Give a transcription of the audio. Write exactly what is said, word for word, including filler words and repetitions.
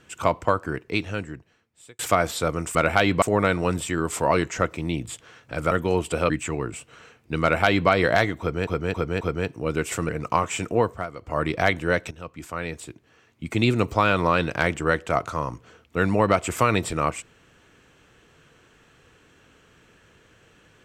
Just call Parker at eight hundred, six five seven, no matter how you buy, four nine one zero for all your trucking needs. And our goal is to help reach yours. No matter how you buy your ag equipment, equipment, equipment, equipment, whether it's from an auction or a private party, AgDirect can help you finance it. You can even apply online at ag direct dot com. Learn more about your financing options.